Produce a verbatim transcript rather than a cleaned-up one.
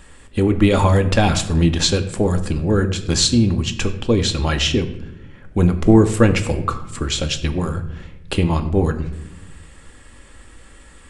It would be a hard task for me to set forth in words the scene which took place in my ship when the poor French folk, for such they were, came on board.